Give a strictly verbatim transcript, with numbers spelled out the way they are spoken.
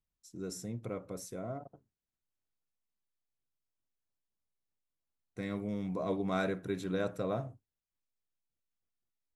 Esses assim para passear. Tem algum, alguma área predileta lá?